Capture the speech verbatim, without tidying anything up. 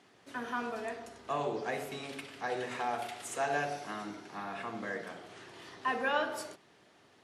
A hamburger. Oh, I think I'll have salad and a hamburger. I brought